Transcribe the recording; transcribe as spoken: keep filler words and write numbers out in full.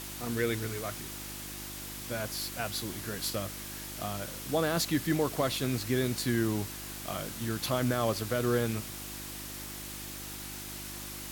I'm really, really lucky. That's absolutely great stuff. I uh, want to ask you a few more questions, get into uh, your time now as a veteran,